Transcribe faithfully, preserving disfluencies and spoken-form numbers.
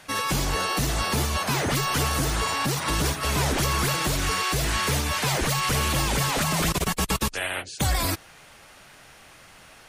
Dance.